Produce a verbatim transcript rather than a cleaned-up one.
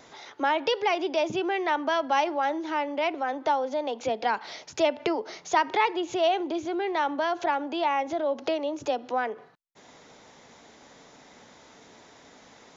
Multiply the decimal number by one hundred, one thousand, et cetera. Step two. Subtract the same decimal number from the answer obtained in step one.